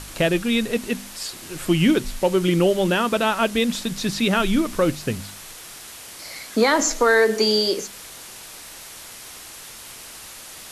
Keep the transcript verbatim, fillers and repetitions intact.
category. It, it, it's for you, it's probably normal now, but I, I'd be interested to see how you approach things. Yes, for the